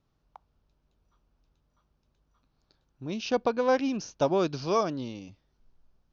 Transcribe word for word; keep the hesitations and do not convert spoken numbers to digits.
Мы еще поговорим с тобой, Джонни.